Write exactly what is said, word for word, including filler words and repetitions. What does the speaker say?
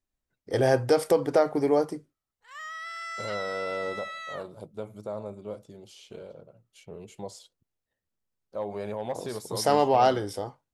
الهداف طب بتاعكوا دلوقتي؟ آه لا، الهداف بتاعنا دلوقتي مش آه، مش مش مصري، او يعني هو مصري خلاص، بس هو أسامة أبو برشلوني. علي صح؟